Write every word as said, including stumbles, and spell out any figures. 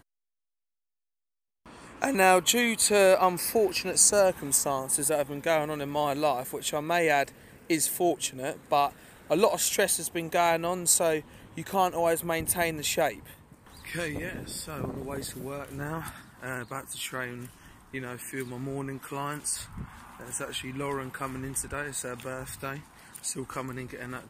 And now, due to unfortunate circumstances that have been going on in my life, which I may add is fortunate, but a lot of stress has been going on, so you can't always maintain the shape. Okay, yeah, so on the way to work now, uh, about to train, you know, a few of my morning clients. It's actually Lauren coming in today, it's her birthday. Still coming in, getting that